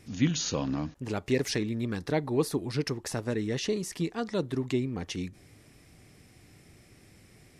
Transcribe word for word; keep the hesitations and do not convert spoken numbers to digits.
Wilsona. Dla pierwszej linii metra głosu użyczył Ksawery Jasieński, a dla drugiej Maciej